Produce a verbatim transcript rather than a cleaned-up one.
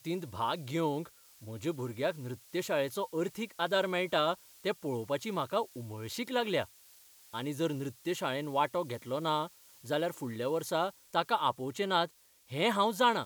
सर्तींत भाग घेवंक म्हज्या भुरग्याक नृत्यशाळेचो अर्थीक आदार मेळटा तें पळोवपाची म्हाका उमळशीक लागल्या आनी जर नृत्यशाळेन वांटो घेतलो ना जाल्यार फुडल्या वर्सा ताका आपोवचे नात हें हांव जाणां.